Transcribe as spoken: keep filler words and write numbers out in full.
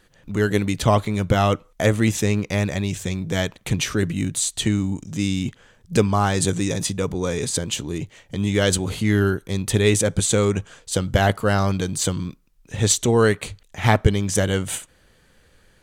We're going to be talking about everything and anything that contributes to the demise of the N C double A, essentially. And you guys will hear in today's episode some background and some historic happenings that have